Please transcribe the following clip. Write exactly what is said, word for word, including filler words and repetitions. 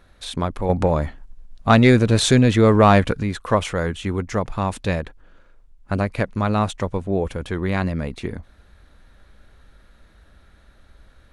My poor boy. I knew that as soon as you arrived at these crossroads you would drop half dead, and I kept my last drop of water to reanimate you.